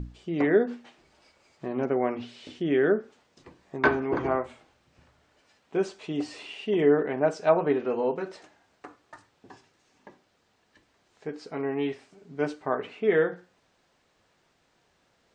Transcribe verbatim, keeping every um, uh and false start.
here, and another one here, and then we have this piece here, and that's elevated a little bit. Fits underneath this part here.